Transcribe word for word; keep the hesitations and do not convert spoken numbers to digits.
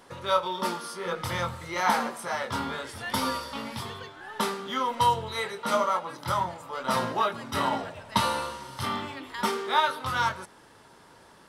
Evolution, F B I type investigation. You old lady thought I was gone, but I wasn't gone. That's when I